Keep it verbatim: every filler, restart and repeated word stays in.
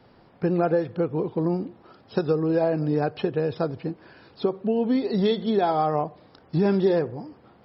ဘင်္ဂလားဒေ့ရှ်ဘက်ကိုအကုန်လုံးဆက်သွယ်လို့ရတဲ့နေရာဖြစ်တယ်စသဖြင့်ဆိုတော့ပိုပြီးအရေးကြီးတာကတော့ရမ်းပြဲပေါ့